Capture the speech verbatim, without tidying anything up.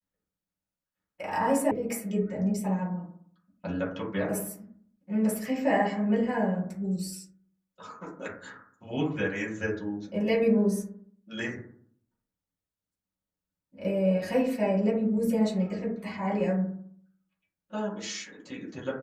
عايزة إبيكس جدًا، نفسي ألعبها. اللابتوب يعني؟ بس إمم، بس خايفة أحمّلها تبوظ. تبوظ! يعني إيه إزاي تبوظ؟ اللاب يبوظ. ليه؟ آآ خايفة اللاب يبوظ يعني عشان الجرافيك بتاعها عالي أوي. لا مش أنتِ أنتِ اللاب